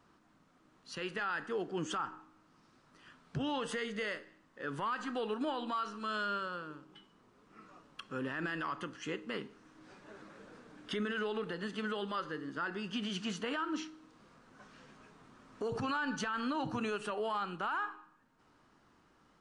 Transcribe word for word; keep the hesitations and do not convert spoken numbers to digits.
secde ayeti okunsa bu secde e, vacip olur mu olmaz mı? Öyle hemen atıp şey etmeyin. Kiminiz olur dediniz, kiminiz olmaz dediniz. Halbuki iki ikisi de yanlış. Okunan canlı okunuyorsa o anda